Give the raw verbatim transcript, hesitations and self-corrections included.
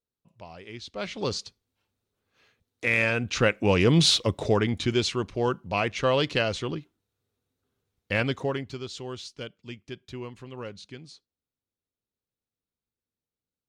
by a specialist. And Trent Williams, according to this report by Charlie Casserly, and according to the source that leaked it to him from the Redskins,